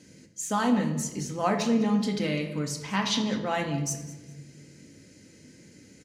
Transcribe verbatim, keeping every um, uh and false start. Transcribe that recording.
Symonds is largely known today for his passionate writings